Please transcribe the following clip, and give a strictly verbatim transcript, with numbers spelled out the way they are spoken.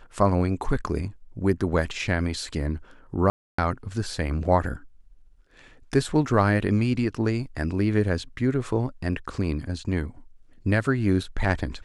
following quickly with the wet chamois skin right out of the same water. This will dry it immediately and leave it as beautiful and clean as new. Never use patent